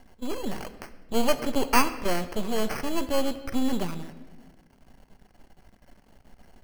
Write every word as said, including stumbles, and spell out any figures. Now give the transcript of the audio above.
You, you look to the actor to hear a celebrated prima donna.